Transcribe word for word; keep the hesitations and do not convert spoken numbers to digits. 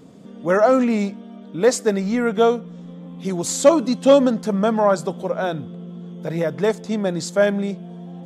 where only less than a year ago, he was so determined to memorize the Quran that he had left him and his family